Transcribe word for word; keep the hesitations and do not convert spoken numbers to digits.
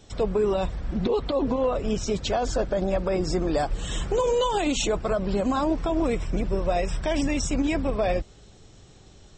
Что было до того и сейчас, это небо и земля. Ну, много еще проблем, а у кого их не бывает? В каждой семье бывает.